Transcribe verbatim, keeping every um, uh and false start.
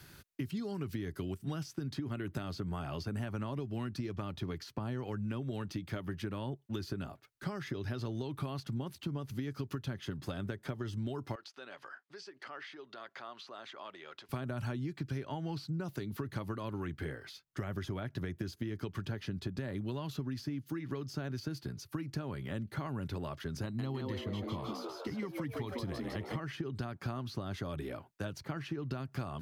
If you own a vehicle with less than two hundred thousand miles and have an auto warranty about to expire or no warranty coverage at all, listen up. CarShield has a low-cost month-to-month vehicle protection plan that covers more parts than ever. Visit carshield.com slash audio to find out how you could pay almost nothing for covered auto repairs. Drivers who activate this vehicle protection today will also receive free roadside assistance, free towing, and car rental options at no, no additional cost. Get your free quote today at carshield.com slash audio. That's carshield dot com.